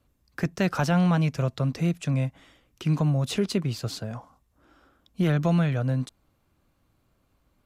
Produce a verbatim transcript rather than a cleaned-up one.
그때 가장 많이 들었던 테이프 중에 김건모 칠 집이 있었어요. 이 앨범을 여는